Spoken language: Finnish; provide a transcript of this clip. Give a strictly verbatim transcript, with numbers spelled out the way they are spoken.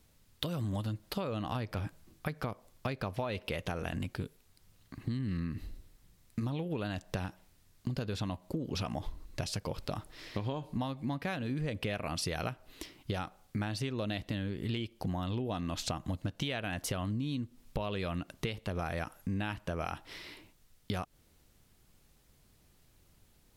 Toi on muuten, toi on aika, aika, aika vaikea tälleen niin kuin, hmm. Mä luulen, että mun täytyy sanoa Kuusamo tässä kohtaa. Oho. Mä, oon, mä oon käynyt yhden kerran siellä ja mä en silloin ehtinyt liikkumaan luonnossa, mutta mä tiedän, että siellä on niin paljon tehtävää ja nähtävää. Ja